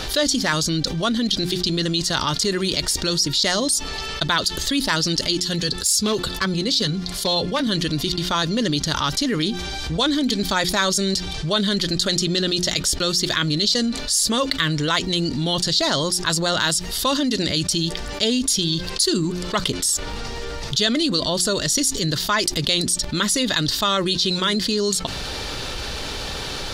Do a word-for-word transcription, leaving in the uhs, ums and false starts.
thirty thousand one hundred fifty millimeter artillery explosive shells, about three thousand eight hundred smoke ammunition for one hundred fifty-five millimeter artillery, one hundred five thousand one hundred twenty millimeter explosive ammunition, smoke and lightning mortar shells, as well as four hundred eighty A T two rockets. Germany will also assist in the fight against massive and far-reaching minefields